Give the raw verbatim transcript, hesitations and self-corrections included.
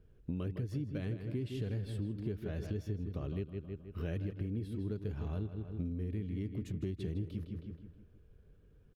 مرکزی بینک کے شرح سود کے فیصلے سے متعلق غیر یقینی صورتحال میرے لیے کچھ بے چینی کی